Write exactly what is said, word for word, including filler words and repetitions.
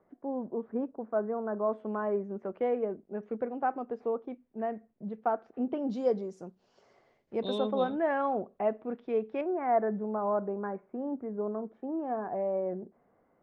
tipo, os ricos faziam um negócio mais não sei o quê. Eu fui perguntar para uma pessoa que, né, de fato, entendia disso. E a pessoa uhum. falou, não, é porque quem era de uma ordem mais simples ou não tinha... É,